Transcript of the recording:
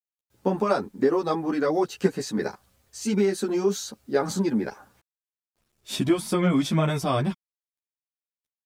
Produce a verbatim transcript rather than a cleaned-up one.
뻔뻔한 내로남불이라고 직격했습니다. 씨비에스 뉴스 양승일입니다. 실효성을 의심하는 사안이